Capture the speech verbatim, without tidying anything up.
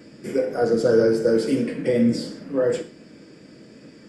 As I say, those those ink pens wrote